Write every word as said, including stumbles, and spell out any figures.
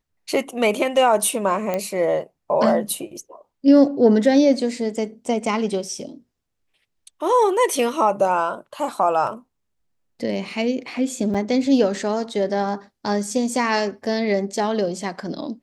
是每天都要去吗？还是偶尔嗯，去一下？因为我们专业就是在在家里就行。哦，那挺好的，太好了。对，还还行吧。但是有时候觉得，呃，线下跟人交流一下可能